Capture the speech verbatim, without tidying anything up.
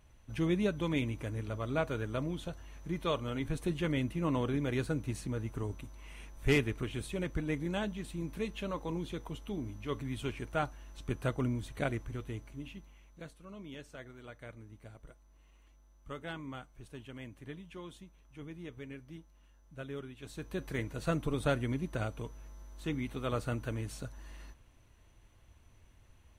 Giovedì a domenica, nella Vallata della Musa, ritornano i festeggiamenti in onore di Maria Santissima di Crochi. Fede, processione e pellegrinaggi si intrecciano con usi e costumi, giochi di società, spettacoli musicali e pirotecnici, gastronomia e sagra della carne di capra. Programma festeggiamenti religiosi, giovedì e venerdì dalle ore diciassette e trenta, Santo Rosario meditato, seguito dalla Santa Messa.